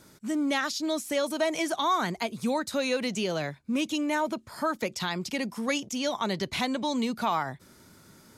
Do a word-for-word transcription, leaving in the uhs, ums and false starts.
The national sales event is on at your Toyota dealer, making now the perfect time to get a great deal on a dependable new car.